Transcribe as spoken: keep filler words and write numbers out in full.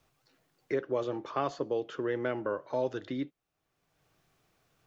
It was impossible to remember all the details.